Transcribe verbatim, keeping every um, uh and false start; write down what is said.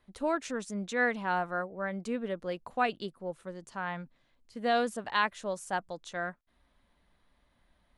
The tortures endured, however, were indubitably quite equal for the time to those of actual sepulture.